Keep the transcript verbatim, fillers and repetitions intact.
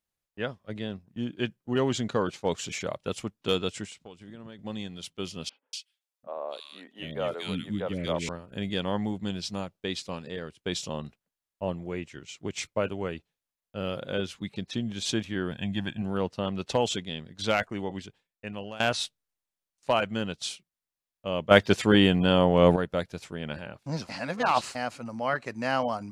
Yeah, again, you, it, we always encourage folks to shop. That's what uh, that's what you're supposed to. If you're going to make money in this business, uh, you you got to you got to shop around. And again, our movement is not based on air; it's based on on wagers. Which, by the way, uh, as we continue to sit here and give it in real time, the Tulsa game, exactly what we said in the last five minutes. Uh, back to three, and now uh, right back to three and a half. There's kind of half in the market now on